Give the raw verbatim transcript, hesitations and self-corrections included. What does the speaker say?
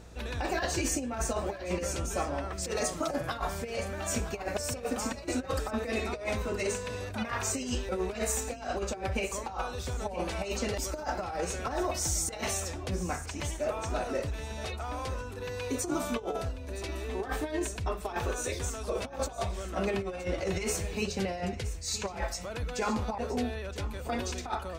I can actually see myself wearing this in summer. So let's put an outfit together. So for today's look, I'm going to be going for this maxi red skirt, which I picked up from H and M. Skirt, guys, I'm obsessed with maxi skirts like this. It's on the floor. For reference, I'm five foot six. So I'm going to be wearing this H and M striped jumper, little French tuck